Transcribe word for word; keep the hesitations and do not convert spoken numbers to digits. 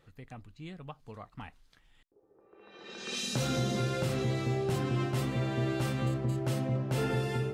ប្រទេសកម្ពុជារបស់ពលរដ្ឋខ្មែរ